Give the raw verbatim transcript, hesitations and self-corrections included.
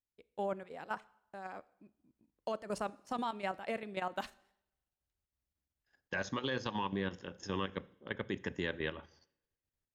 on vielä. Oletteko samaa mieltä, eri mieltä? Täsmälleen samaa mieltä, että se on aika, aika pitkä tie vielä.